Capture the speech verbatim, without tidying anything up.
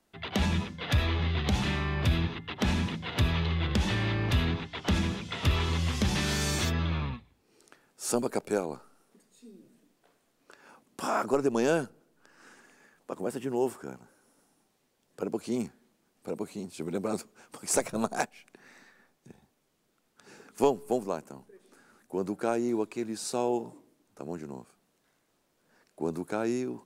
Samba capela. Pá, agora de manhã? Pá, começa de novo, cara. Espera um pouquinho. Espera um pouquinho. Deixa eu me lembrar. Que sacanagem. Vamos, vamos lá, então. Quando caiu aquele sol... Tá bom de novo. Quando caiu